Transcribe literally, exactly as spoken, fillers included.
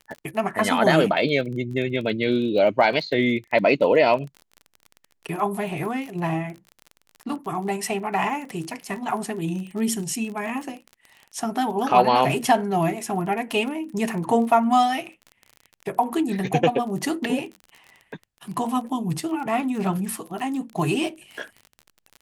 nó mặc áo số nhỏ đá mười bảy như như như như mà như gọi là Prime Messi hai mươi bảy tuổi đấy không? Kiểu ông phải hiểu ấy là lúc mà ông đang xem nó đá thì chắc chắn là ông sẽ bị recency bias ấy. Xong tới một lúc mà nó gãy chân rồi ấy, xong rồi nó đã kém ấy, như thằng Cole Palmer ấy. Kiểu ông cứ nhìn thằng Cole Palmer một trước đi. Thằng Cole Palmer một trước nó đá như rồng như phượng, nó đá như quỷ ấy.